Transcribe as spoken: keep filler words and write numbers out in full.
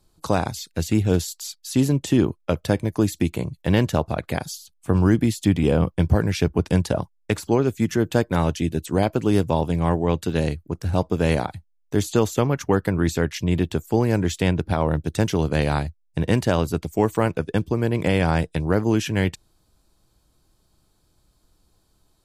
class as he hosts Season two of Technically Speaking, an Intel podcast from Ruby Studio in partnership with Intel. Explore the future of technology that's rapidly evolving our world today with the help of A I. There's still so much work and research needed to fully understand the power and potential of A I, and Intel is at the forefront of implementing A I in revolutionary